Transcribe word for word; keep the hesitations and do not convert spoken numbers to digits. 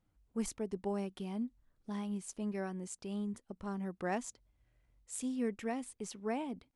whispered the boy again, laying his finger on the stains upon her breast. "See, your dress is red."